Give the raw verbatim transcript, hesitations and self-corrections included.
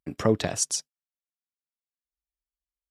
and protests.